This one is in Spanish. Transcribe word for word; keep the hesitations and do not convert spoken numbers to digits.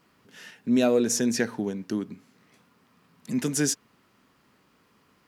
en mi adolescencia, juventud. Entonces,